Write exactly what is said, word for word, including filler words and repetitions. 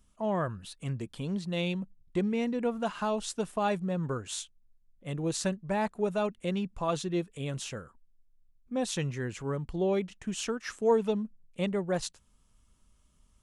arms in the king's name, demanded of the House the five members, and was sent back without any positive answer. Messengers were employed to search for them and arrest them.